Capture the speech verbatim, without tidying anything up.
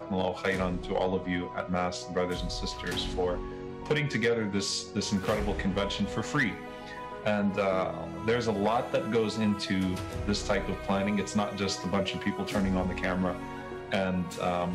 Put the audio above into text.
Jazakumullahu khairan to all of you at Mass, brothers and sisters, for putting together this, this incredible convention for free. And uh, there's a lot that goes into this type of planning. It's not just a bunch of people turning on the camera and um,